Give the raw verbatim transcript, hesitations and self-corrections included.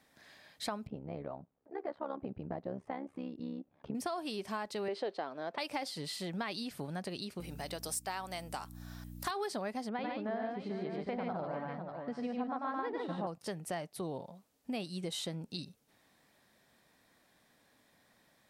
商品内容。那个化妆品品牌就是 三 C 一 Kim So-hee 他这位社长呢，他一开始是卖衣服，那这个衣服品牌叫做 Style Nanda。 他为什么会开始卖衣服呢？其实也是非常的偶然，那是因为他妈妈那个时候正在做内衣的生意。